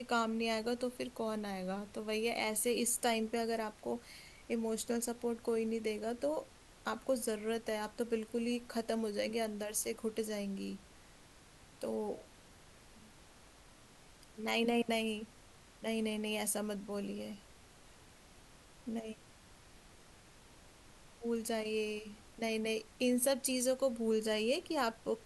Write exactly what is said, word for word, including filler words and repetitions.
काम नहीं आएगा तो फिर कौन आएगा। तो वही है, ऐसे इस टाइम पे अगर आपको इमोशनल सपोर्ट कोई नहीं देगा तो आपको ज़रूरत है, आप तो बिल्कुल ही ख़त्म हो जाएंगी, अंदर से घुट जाएंगी। तो नहीं नहीं नहीं, नहीं नहीं नहीं, ऐसा मत बोलिए। नहीं, भूल जाइए। नहीं नहीं, इन सब चीज़ों को भूल जाइए कि आप